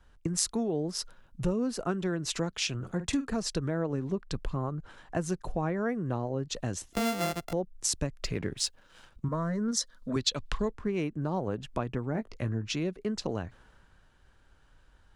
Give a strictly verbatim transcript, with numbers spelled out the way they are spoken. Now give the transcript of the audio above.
In schools, those under instruction are too customarily looked upon as acquiring knowledge as theoretical spectators, minds which appropriate knowledge by direct energy of intellect.